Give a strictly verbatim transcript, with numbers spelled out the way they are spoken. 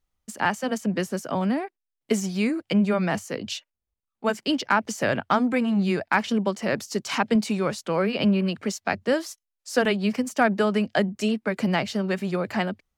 This asset as a business owner is you and your message. With each episode, I'm bringing you actionable tips to tap into your story and unique perspectives so that you can start building a deeper connection with your kind of people.